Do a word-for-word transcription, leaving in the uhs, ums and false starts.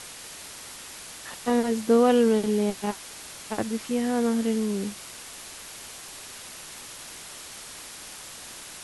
خمس دول من اللي يعدي فيها نهر النيل.